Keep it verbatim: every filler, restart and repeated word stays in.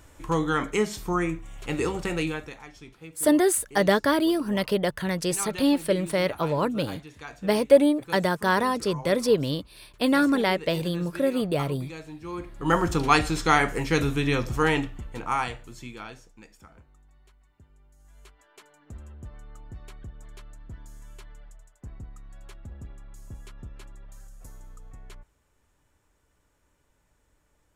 program is free and the only thing that you have to actually pay for. संदस अदाकारीअ हुनखे ॾखण जे सठहें Filmfare award में बहितरीन अदाकारा जे दर्जे में इनाम लाइ पहिरीं मुक़ररी Diyari. Remember to like, subscribe and share this video with a friend, and I will see you guys next time.